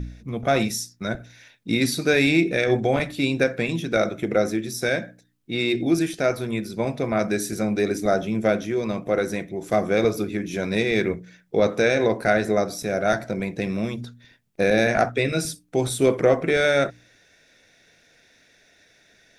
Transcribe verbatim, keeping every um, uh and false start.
no país, né? E isso daí, é, o bom é que independe da- do que o Brasil disser, e os Estados Unidos vão tomar a decisão deles lá de invadir ou não, por exemplo, favelas do Rio de Janeiro, ou até locais lá do Ceará, que também tem muito, é apenas por sua própria